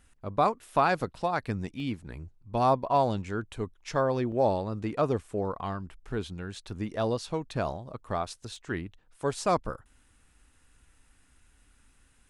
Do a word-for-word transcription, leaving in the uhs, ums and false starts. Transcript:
About five o'clock in the evening, Bob Ollinger took Charlie Wall and the other four armed prisoners to the Ellis Hotel across the street for supper.